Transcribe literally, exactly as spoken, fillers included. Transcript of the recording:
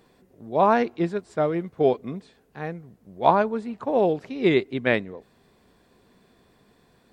Why is it so important, and why was he called here Emmanuel?